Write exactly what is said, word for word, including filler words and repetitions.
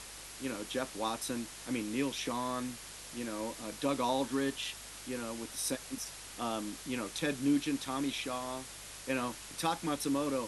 you know, Jeff Watson, I mean, Neil Schon, you know, uh, Doug Aldrich, you know, with the Saints, um, you know, Ted Nugent, Tommy Shaw, you know, Taka Matsumoto,